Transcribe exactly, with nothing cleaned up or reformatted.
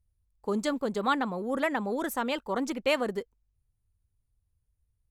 கொஞ்சம் கொஞ்சமா நம்ம ஊர்ல நம்ம ஊரு சமையல் குறைஞ்சுகிட்டே வருது.